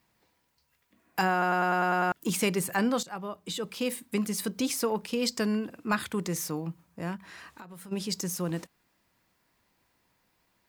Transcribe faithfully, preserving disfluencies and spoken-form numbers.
Äh, ich sehe das anders, aber ist okay, wenn das für dich so okay ist, dann mach du das so. Ja? Aber für mich ist das so nicht.